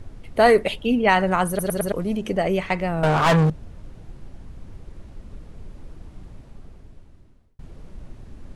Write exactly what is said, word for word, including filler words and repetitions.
طيب احكي لي عن العذراء، قولي لي كده اي حاجة عنه.